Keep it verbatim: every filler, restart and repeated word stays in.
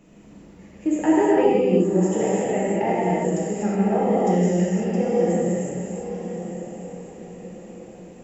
His other big news was to expect the Atlas to become more than just a retail business.